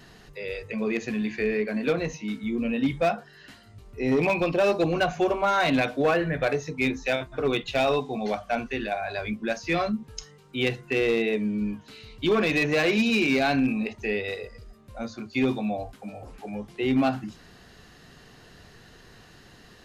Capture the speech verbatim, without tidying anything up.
eh, tengo diez en el I F E de Canelones y, y uno en el I P A, eh, hemos encontrado como una forma en la cual me parece que se ha aprovechado como bastante la, la vinculación, y este y bueno, y desde ahí han, este, han surgido como, como, como temas distintos